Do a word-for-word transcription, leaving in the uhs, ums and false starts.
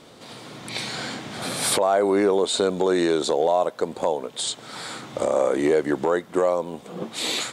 Flywheel assembly is a lot of components. Uh, you have your brake drum,